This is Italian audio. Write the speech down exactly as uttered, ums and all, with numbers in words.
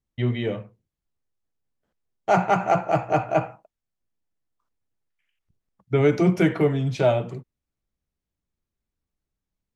Yu-Gi-Oh! Dove tutto è cominciato.